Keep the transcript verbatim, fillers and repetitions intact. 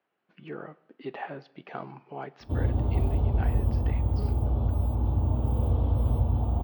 Europe, it has become widespread in the United States.